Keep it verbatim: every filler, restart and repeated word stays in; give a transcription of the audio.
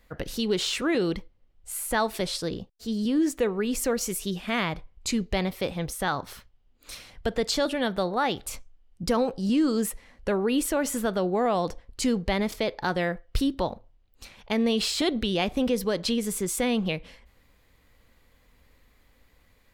but he was shrewd selfishly. He used the resources he had to benefit himself. But the children of the light don't use the resources of the world to benefit other people. And they should be, I think, is what Jesus is saying here.